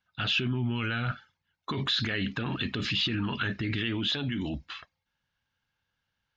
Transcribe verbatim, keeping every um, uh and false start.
À ce moment-là, Cox Gaitan est officiellement intégré au sein du groupe.